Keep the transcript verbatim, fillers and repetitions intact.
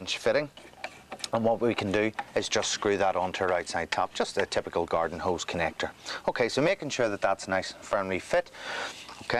fitting, and what we can do is just screw that onto our outside top, just a typical garden hose connector. Okay, so making sure that that's nice and firmly fit. Okay.